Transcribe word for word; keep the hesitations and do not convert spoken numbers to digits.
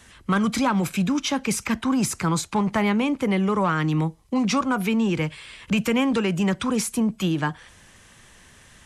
ma nutriamo fiducia che scaturiscano spontaneamente nel loro animo, un giorno a venire, ritenendole di natura istintiva,